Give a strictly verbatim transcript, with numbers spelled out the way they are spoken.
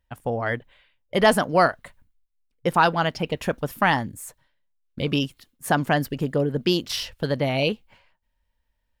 afford. It doesn't work. If I want to take a trip with friends, maybe some friends we could go to the beach for the day.